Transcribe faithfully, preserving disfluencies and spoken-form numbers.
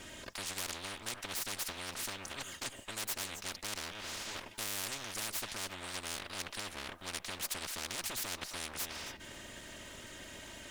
because you gotta learn, make the mistakes to learn from them, and that's how you get better. And I think that's the problem we're gonna uncover when it comes to the financial side of things.